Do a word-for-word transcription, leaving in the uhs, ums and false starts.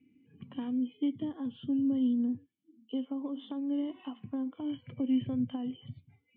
Camiseta azul marino y rojo sangre a franjas horizontales.